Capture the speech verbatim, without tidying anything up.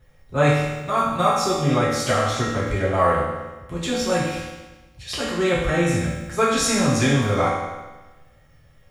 Like, not not suddenly like starstruck by Peter Lorre, but just like, just like reappraising it. Because I've just seen it on Zoom for that